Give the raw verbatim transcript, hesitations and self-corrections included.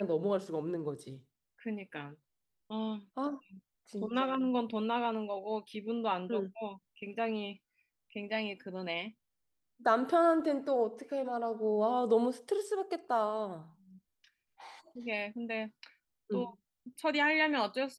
넘어갈 수가 없는 거지. 그니까. 아, 아, 돈 진짜. 나가는 건 돈 나가는 거고, 기분도 안 응. 좋고, 굉장히, 굉장히 그러네. 남편한텐 또 어떻게 말하고, 아, 너무 스트레스 받겠다. 그게, 근데 또 응. 처리하려면 어쩔 수